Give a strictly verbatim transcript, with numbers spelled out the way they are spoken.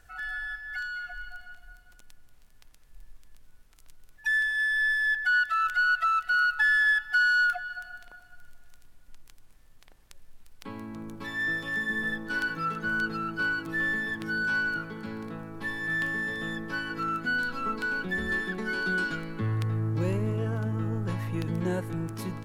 nothing to